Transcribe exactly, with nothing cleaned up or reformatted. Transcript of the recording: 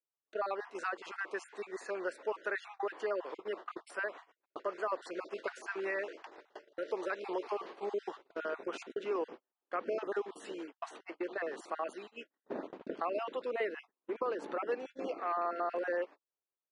právě ty zátěžové testy, kdy jsem ve sportrežku letěl hodně v prudce a pak dal přematy, tak se mě na tom zadním motorku poškodil kabel vedoucí vlastně v jedné z fází, ale o to tu nejde. Gimbal je spravený, ale